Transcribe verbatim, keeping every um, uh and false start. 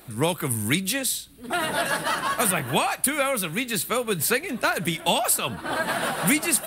Rock of Regis? I was like, what? Two hours of Regis Philbin singing? That'd be awesome. Regis